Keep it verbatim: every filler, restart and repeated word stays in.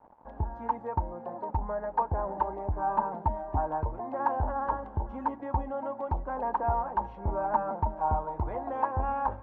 Chilipe